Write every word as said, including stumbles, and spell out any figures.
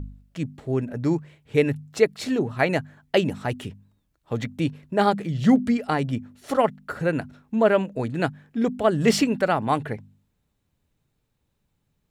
ꯅꯍꯥꯛꯀꯤ ꯐꯣꯟ ꯑꯗꯨ ꯍꯦꯟꯅ ꯆꯦꯛꯁꯤꯜꯂꯨ ꯍꯥꯏꯅ ꯑꯩꯅ ꯍꯥꯏꯈꯤ꯫ ꯍꯧꯖꯤꯛꯇꯤ ꯅꯍꯥꯛ ꯌꯨ. ꯄꯤ. ꯑꯥꯏ. ꯒꯤ ꯐ꯭ꯔꯣꯗ ꯈꯔꯅ ꯃꯔꯝ ꯑꯣꯏꯗꯨꯅ ꯂꯨꯄꯥ ꯂꯤꯁꯤꯡ ꯇꯔꯥ ꯃꯥꯡꯈ꯭ꯔꯦ꯫